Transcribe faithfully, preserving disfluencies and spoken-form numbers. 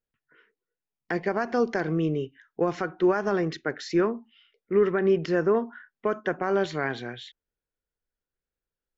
Acabat el termini o efectuada la inspecció, l'urbanitzador pot tapar les rases.